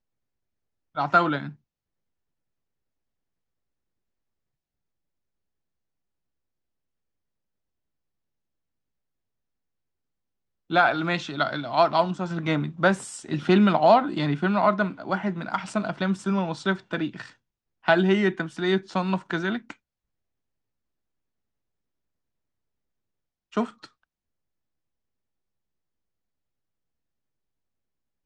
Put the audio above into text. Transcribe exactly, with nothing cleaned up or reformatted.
العتاولة يعني. لا ماشي، لا العار، العار مسلسل جامد، بس الفيلم العار يعني فيلم العار ده من واحد من احسن افلام السينما المصرية في التاريخ. هل هي التمثيلية تصنف كذلك؟ شفت؟